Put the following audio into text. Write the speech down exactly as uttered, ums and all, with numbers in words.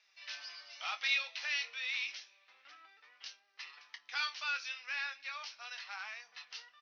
I'll be your king bee. Come buzzing round your honey hive.